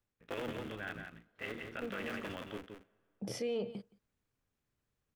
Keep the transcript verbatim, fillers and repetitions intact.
todo el mundo gane, eh, tanto ellas como tú. Sí,